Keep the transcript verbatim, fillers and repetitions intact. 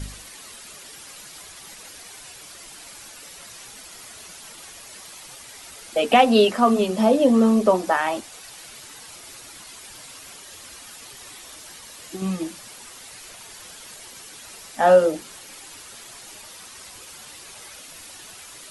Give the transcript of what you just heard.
Để cái gì không nhìn thấy nhưng luôn tồn tại. Ừ. Ừ.